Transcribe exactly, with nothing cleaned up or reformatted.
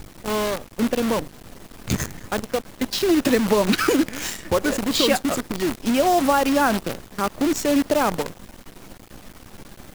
uh, un trembom. Adică, de ce un trembom? Poate să duci o discuție cu ei. E o variantă. Acum se întreabă.